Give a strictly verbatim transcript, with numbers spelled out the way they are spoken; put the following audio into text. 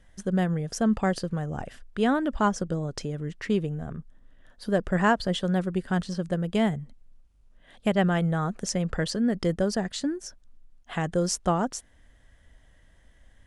the memory of some parts of my life, beyond a possibility of retrieving them, so that perhaps I shall never be conscious of them again. Yet am I not the same person that did those actions? Had those thoughts?